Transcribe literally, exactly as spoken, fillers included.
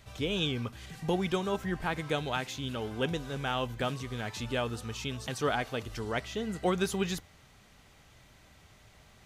game, but we don't know if your pack of gum will actually, you know, limit the amount of gums you can actually get out of this machine and sort of act like directions, or this will just